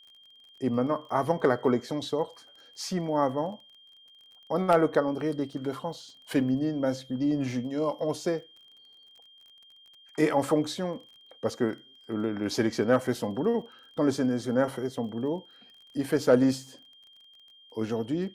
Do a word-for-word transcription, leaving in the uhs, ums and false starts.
Et maintenant, avant que la collection sorte, six mois avant, on a le calendrier de l'équipe de France. Féminine, masculine, junior, on sait. Et en fonction, parce que le, le sélectionneur fait son boulot, quand le sélectionneur fait son boulot, il fait sa liste. Aujourd'hui,